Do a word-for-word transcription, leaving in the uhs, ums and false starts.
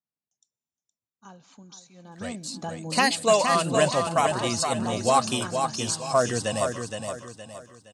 Right. Cash flow on rental properties in Milwaukee is harder than ever.